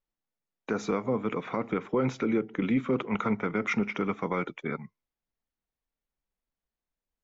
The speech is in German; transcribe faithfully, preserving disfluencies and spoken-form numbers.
Der Server wird auf Hardware vorinstalliert geliefert und kann per Webschnittstelle verwaltet werden.